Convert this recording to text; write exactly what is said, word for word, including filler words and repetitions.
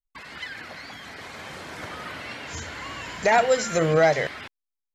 That was the rudder.